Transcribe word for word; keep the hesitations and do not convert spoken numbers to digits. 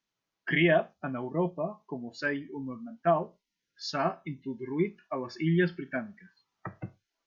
Criat en Europa com ocell ornamental, s'ha introduït a les illes Britàniques.